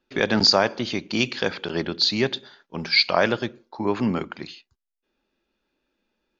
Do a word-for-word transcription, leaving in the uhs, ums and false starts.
werden seitliche G-Kräfte reduziert und steilere Kurven möglich.